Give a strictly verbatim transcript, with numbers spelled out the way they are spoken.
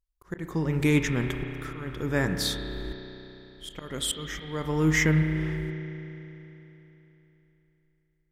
Critical engagement with current events. Start a social revolution.